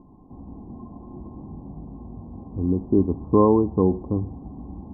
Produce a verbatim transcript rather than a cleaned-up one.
And make sure the throw is open.